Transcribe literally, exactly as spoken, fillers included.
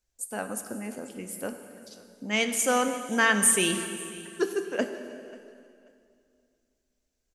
Estamos con esas, listo. Nelson, Nancy.